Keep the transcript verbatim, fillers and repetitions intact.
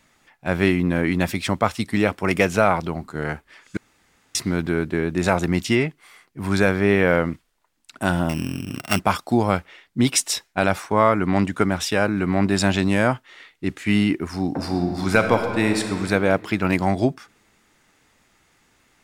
avait une, une affection particulière pour les Gazards, donc euh, le de, de, des arts et métiers. Vous avez euh, un, un parcours mixte, à la fois le monde du commercial, le monde des ingénieurs, et puis vous, vous, vous apportez ce que vous avez appris dans les grands groupes.